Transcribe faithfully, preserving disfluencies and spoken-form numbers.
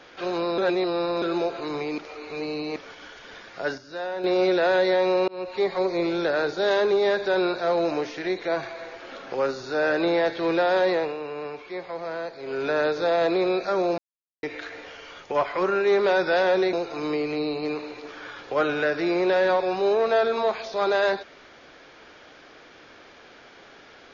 المؤمنين الزاني لا ينكح إلا زانية أو مشركة والزانية لا ينكحها إلا زان أو مشرك وحرم ذلك المؤمنين والذين يرمون المحصنات